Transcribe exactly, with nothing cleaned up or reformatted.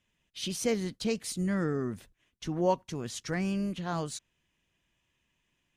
She says it takes nerve to walk to a strange house